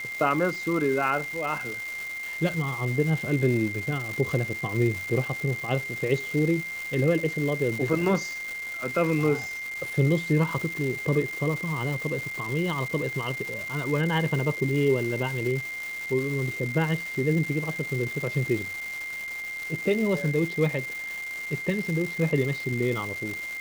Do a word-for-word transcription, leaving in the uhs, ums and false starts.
الطعمية السوري ده عارفه احلى. لا ما عندنا في قلب البتاع بخله في الطعميه بيروح حاطينه في عارف في عيش سوري اللي هو العيش الابيض وفي النص حطها في النص في النص يروح حاطط لي طبقه سلطه عليها طبقه الطعميه على طبقه ما اعرف انا ولا انا عارف انا باكل ايه ولا بعمل ايه وما بيشبعش لازم تجيب عشر سندوتشات عشان تشبع. التاني هو سندوتش واحد التاني سندوتش واحد يمشي الليل على طول.